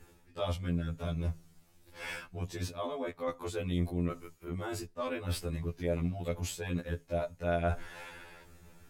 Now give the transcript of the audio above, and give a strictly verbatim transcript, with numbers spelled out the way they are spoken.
taas mennään tänne. Mut siis Alan Wake kaksi, niin kun, mä en sit tarinasta niin kun tiedä muuta kuin sen, että tää